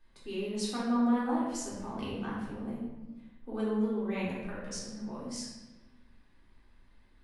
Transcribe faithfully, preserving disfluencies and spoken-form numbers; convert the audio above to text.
"To be eight is fun all my life," said Pauline laughingly, but with a little ring of purpose in her voice.